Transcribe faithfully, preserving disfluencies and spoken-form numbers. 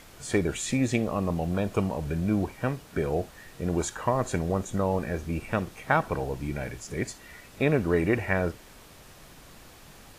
say they're seizing on the momentum of the new hemp bill in Wisconsin, once known as the hemp capital of the United States. Integrated has